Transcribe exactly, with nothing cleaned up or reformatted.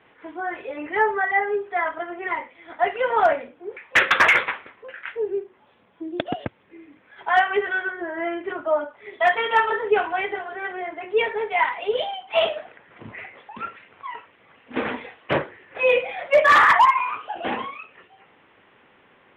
Soy el gran malabarista profesional. ¡Aquí voy! Ahora voy a hacer unos trucos. La teletransportación. Voy a transportarme desde aquí hasta allá. ¡Y!